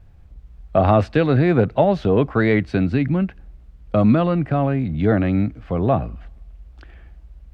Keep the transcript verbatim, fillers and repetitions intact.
a hostility that also creates in Siegmund a melancholy yearning for love.